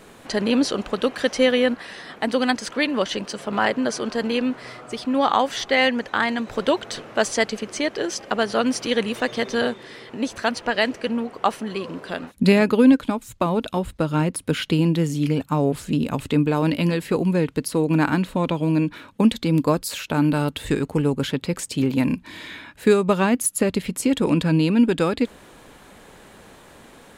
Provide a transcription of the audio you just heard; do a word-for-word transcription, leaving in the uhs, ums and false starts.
Unternehmens- und Produktkriterien ein sogenanntes Greenwashing zu vermeiden, dass Unternehmen sich nur aufstellen mit einem Produkt, was zertifiziert ist, aber sonst ihre Lieferkette nicht transparent genug offenlegen können. Der grüne Knopf baut auf bereits bestehende Siegel auf, wie auf dem Blauen Engel für umweltbezogene Anforderungen und dem G O T S-Standard für ökologische Textilien. Für bereits zertifizierte Unternehmen bedeutet